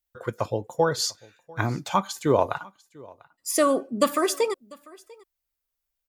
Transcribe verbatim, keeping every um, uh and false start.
with the whole course. Um, talk us through all that. So the first thing, the first thing